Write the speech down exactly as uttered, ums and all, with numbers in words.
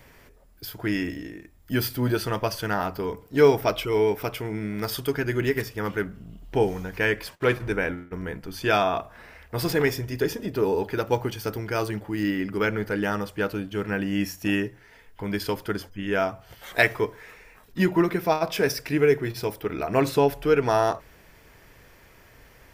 su cui io studio, sono appassionato. Io faccio, faccio una sottocategoria che si chiama pre- P O W N, che è Exploit Development, ossia, non so se hai mai sentito, hai sentito che da poco c'è stato un caso in cui il governo italiano ha spiato dei giornalisti con dei software spia? Ecco, io quello che faccio è scrivere quei software là, non il software, ma